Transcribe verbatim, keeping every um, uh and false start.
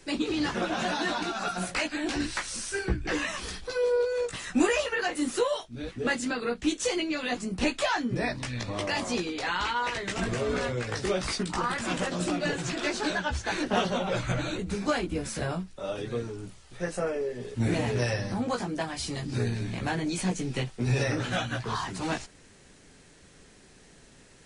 맹이나 물의 힘을 가진 소. 네, 네. 마지막으로 빛의 능력을 가진 백현까지. 네. 아, 이거 정말. 아, 진짜 중간에서 잠깐 쉬었다 갑시다. 누구 아이디어였어요? 아, 이거는 회사에 네. 네. 네. 홍보 담당하시는 네. 네, 많은 이사진들. 네. 아, 정말.